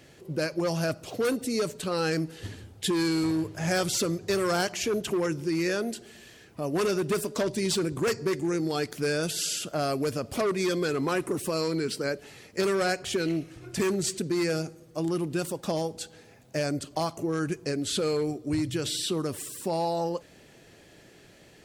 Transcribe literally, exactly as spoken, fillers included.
that we'll have plenty of time to have some interaction toward the end. Uh, one of the difficulties in a great big room like this uh, with a podium and a microphone is that interaction tends to be a, a little difficult and awkward, and so we just sort of fall